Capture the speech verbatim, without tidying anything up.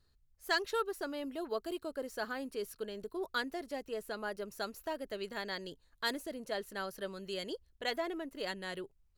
సంక్షోభ సమయంలో ఒకరికొకరు సహాయం చేసుకునేందుకు అంతర్జాతీయ సమాజం సంస్థాగత విధానాన్ని అనుసరించాల్సిన అవసరం ఉంది అని ప్రధానమంత్రి అన్నారు.